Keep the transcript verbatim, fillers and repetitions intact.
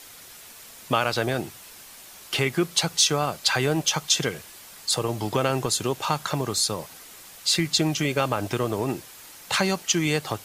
말하자면 계급 착취와 자연 착취를 서로 무관한 것으로 파악함으로써 실증주의가 만들어 놓은 타협주의에 덧